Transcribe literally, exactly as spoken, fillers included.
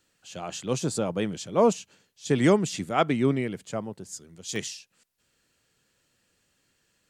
השעה שלוש עשרה ארבעים ושלוש של יום שבעה ביוני אלף תשע מאות עשרים ושש.